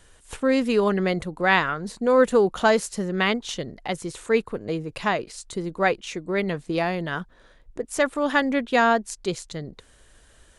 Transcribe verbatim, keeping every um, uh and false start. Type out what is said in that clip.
through the ornamental grounds, nor at all close to the mansion, as is frequently the case, to the great chagrin of the owner, but several hundred yards distant.